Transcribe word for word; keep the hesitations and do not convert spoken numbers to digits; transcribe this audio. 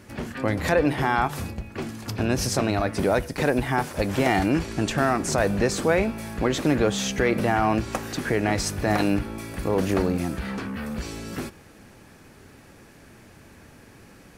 We're gonna cut it in half, and this is something I like to do. I like to cut it in half again and turn it on its side this way. We're just gonna go straight down to create a nice thin little julienne.